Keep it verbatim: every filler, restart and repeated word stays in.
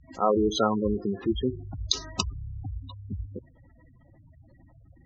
audio sound on the computer.